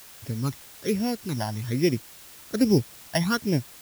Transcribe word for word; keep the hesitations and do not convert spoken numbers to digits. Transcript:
ꯗꯃꯛ ꯑꯩꯍꯥꯛꯅ ꯂꯥꯜꯂꯦ ꯍꯥꯏꯖꯔꯤ ꯑꯗꯨꯕꯨ ꯑꯩꯍꯥꯛꯅ